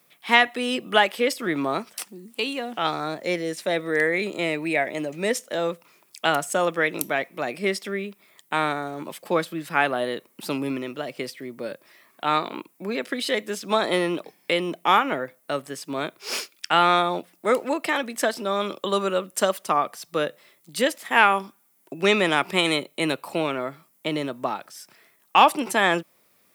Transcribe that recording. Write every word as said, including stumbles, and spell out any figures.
Happy Black History Month. Yeah. Uh, it is February, and we are in the midst of uh, celebrating Black, Black History. Um, of course, we've highlighted some women in Black history, but um, we appreciate this month, and in honor of this month, uh, we're, we'll kind of be touching on a little bit of tough talks, but just how women are painted in a corner and in a box. Oftentimes,